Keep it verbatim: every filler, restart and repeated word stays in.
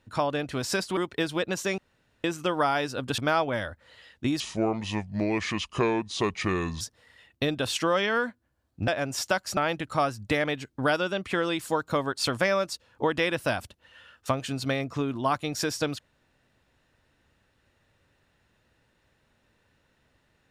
called in to assist group is witnessing is the rise of malware. These forms of malicious code such as in Destroyer and Stuxnet to cause damage rather than purely for covert surveillance or data theft. Functions may include locking systems,